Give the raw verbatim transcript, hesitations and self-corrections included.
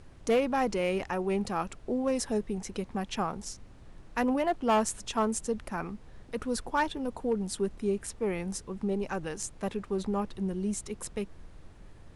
Day by day I went out, always hoping to get my chance, and when at last the chance did come, it was quite in accordance with the experience of many others that it was not in the least expected.